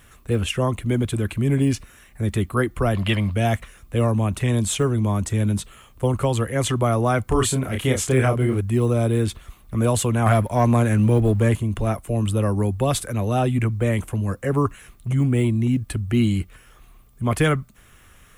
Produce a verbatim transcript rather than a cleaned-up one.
They have a strong commitment to their communities, and they take great pride in giving back. They are Montanans serving Montanans. Phone calls are answered by a live person. I can't state how big of a deal that is. And they also now have online and mobile banking platforms that are robust and allow you to bank from wherever you may need to be. The Montana